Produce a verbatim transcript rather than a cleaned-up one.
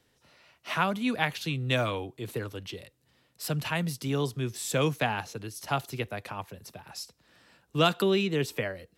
How do you actually know if they're legit? Sometimes deals move so fast that it's tough to get that confidence fast. Luckily, there's Ferret.